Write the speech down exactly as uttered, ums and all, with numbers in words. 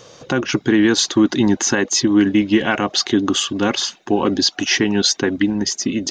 Также приветствует инициативы Лиги арабских государств по обеспечению стабильности и